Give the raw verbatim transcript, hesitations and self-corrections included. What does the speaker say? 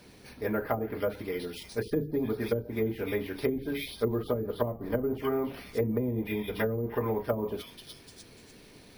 and narcotic investigators, assisting with the investigation of major cases, oversight of the property and evidence room, and managing the Maryland Criminal Intelligence